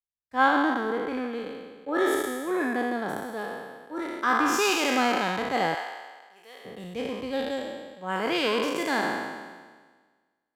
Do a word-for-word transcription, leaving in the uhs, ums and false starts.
കാരണം ദൂരത്തിനുള്ളിൽ ഒരു സ്കൂൾ ഉണ്ടെന്ന വസ്തുത ഒരു അതിശയകരമായ കണ്ടെത്തലാണ്. ഇത് എന്റെ കുട്ടികൾക്ക് വളരെ യോജിച്ചതാണ്.